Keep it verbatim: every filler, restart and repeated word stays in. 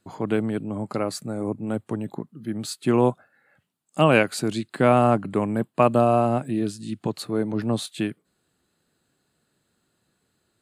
chodem jednoho krásného dne poněkud vymstilo, ale jak se říká, kdo nepadá, jezdí pod svoje možnosti.